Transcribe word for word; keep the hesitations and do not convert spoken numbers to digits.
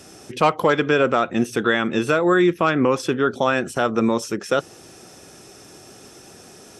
We talked quite a bit about Instagram. Is that where you find most of your clients have the most success?